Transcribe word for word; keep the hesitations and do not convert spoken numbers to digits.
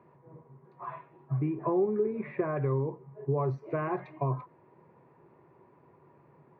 The only shadow was that of